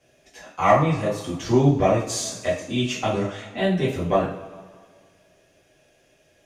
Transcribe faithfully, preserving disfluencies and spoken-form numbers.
Armies had to throw bullets at each other, and if a bullet